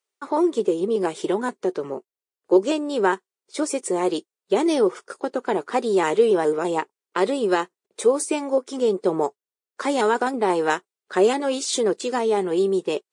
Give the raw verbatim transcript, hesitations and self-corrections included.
本義で意味が広がったとも。語源には諸説あり、屋根を吹くことから狩屋あるいは上屋、あるいは朝鮮語起源とも。茅は元来は、茅の一種の茅ヶ谷の意味で、